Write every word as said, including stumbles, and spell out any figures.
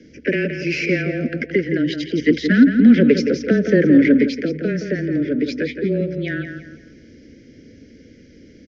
Sprawdzi się aktywność fizyczna. Może być to spacer, może być to basen, może być to siłownia.